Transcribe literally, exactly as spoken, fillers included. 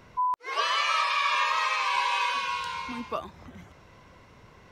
Muito bom.